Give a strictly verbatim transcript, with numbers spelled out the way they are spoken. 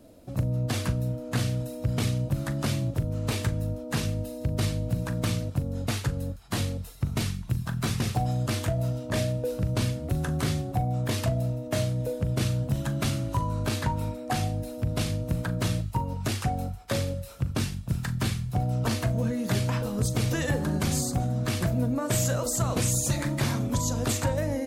So sick, I wish I'd stay.